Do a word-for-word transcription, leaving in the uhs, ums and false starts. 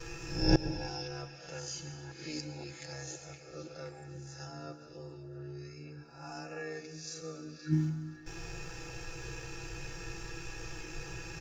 La adaptación fílmica está protagonizada por Woody Harrelson.